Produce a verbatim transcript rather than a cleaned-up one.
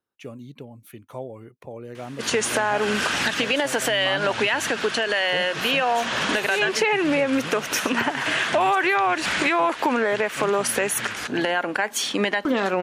John Idorn, Finn Cover, Paul Erik Andersen. Ce s-ar... Ar fi bine să se înlocuiască cu cele biodegradabile? Sincer, mie mi tot una. Ori, ori, eu oricum le refolosesc. Le aruncați imediat? Le arunc.